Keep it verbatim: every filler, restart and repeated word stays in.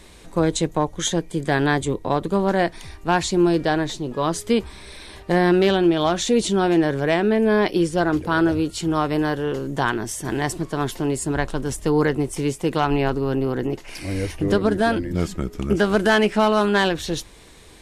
koje će pokušati da nađu odgovore. Vaši moji današnji gosti, Milan Milošević, novinar Vremena, i Zoran Panović, novinar Danasa. Ne smeta vam što nisam rekla da ste urednici, vi ste i glavni i odgovorni urednik. Dobar dan. Ne smeta, ne smeta. Dobar dan i hvala vam najlepše što